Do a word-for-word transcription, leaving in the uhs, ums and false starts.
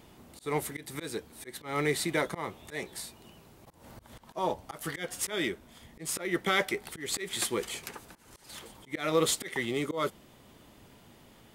So don't forget to visit fix my own A C dot com. Thanks. Oh, I forgot to tell you, inside your packet for your safety switch, you got a little sticker. You need to go out